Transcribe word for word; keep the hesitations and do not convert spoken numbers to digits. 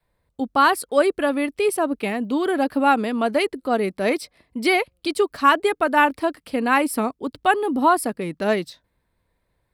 उपास ओहि प्रवृत्तिसबकेँ दूर रखबामे मदति करैत अछि जे किछु खाद्य पदार्थक खयनायसँ उत्पन्न भऽ सकैत अछि।